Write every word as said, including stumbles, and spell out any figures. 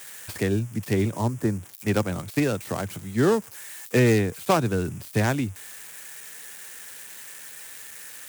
skal vi tale om den netop annoncerede Tribes of Europe. Øh, så har det været en særlig